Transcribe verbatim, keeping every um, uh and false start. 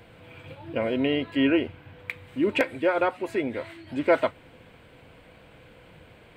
Yang ini kiri. You check dia ada pusing ke? Jika tak,